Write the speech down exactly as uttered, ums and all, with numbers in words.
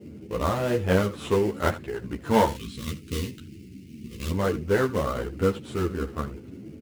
but I have so acted because I thought that I might thereby best serve your highness.